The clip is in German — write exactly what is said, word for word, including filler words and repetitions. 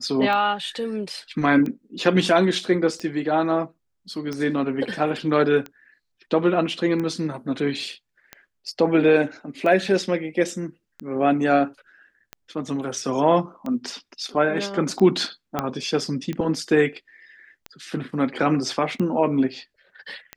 So, Ja, stimmt. ich meine, ich habe mich angestrengt, dass die Veganer so gesehen oder vegetarischen Leute sich doppelt anstrengen müssen. Habe natürlich das Doppelte an Fleisch erstmal gegessen. Wir waren ja zu unserem Restaurant und das war ja echt Ja. ganz gut. Da hatte ich ja so ein T-Bone Steak, so fünfhundert Gramm, das war schon ordentlich.